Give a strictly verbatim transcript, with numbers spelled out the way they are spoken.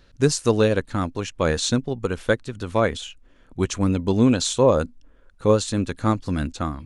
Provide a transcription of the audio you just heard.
This the lad accomplished by a simple but effective device, which, when the balloonist saw it, caused him to compliment Tom.